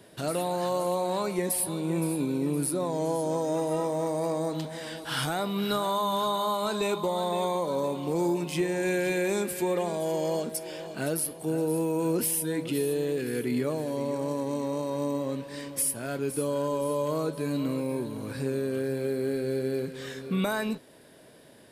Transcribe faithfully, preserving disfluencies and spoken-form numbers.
هرای سوزان هم ناله با موج فرات از غصه گریان سرداد نوحه من